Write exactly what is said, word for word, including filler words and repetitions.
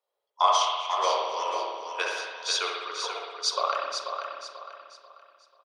Ostral fifth cervical spine, spine, spine, spine.